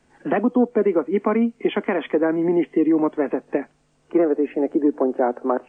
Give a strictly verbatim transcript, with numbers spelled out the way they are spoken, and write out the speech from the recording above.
Legutóbb pedig az Ipari és a Kereskedelmi Minisztériumot vezette. Kinevezésének időpontját már